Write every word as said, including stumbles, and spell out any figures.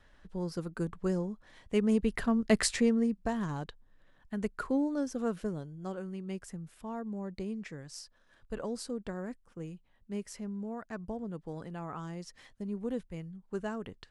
Principles of a good will, they may become extremely bad, and the coolness of a villain not only makes him far more dangerous, but also directly makes him more abominable in our eyes than he would have been without it.